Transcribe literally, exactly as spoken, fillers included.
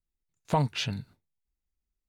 function.